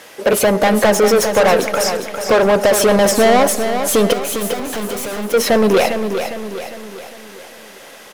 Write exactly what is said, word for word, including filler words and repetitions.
Presentan casos esporádicos por mutaciones nuevas sin que existan antecedentes familiares.